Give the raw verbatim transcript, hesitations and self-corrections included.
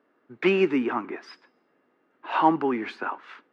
Be the youngest. Humble yourself.